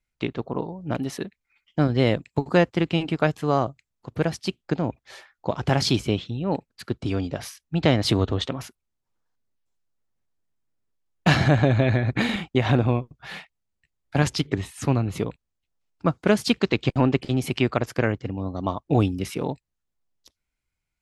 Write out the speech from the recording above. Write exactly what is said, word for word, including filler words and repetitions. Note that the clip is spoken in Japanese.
っていうところなんです。なので、僕がやってる研究開発は、こうプラスチックのこう新しい製品を作って世に出すみたいな仕事をしてます。いや、あの、プラスチックです。そうなんですよ。まあ、プラスチックって基本的に石油から作られているものがまあ多いんですよ。